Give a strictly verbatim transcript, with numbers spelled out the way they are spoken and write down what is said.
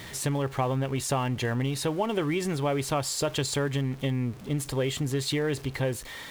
Similar problem that we saw in Germany. So one of the reasons why we saw such a surge in, in installations this year is because